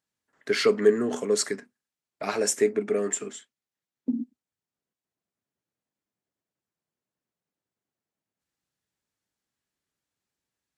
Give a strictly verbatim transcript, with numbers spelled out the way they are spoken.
تشرب منه وخلاص كده، احلى ستيك بالبراون صوص.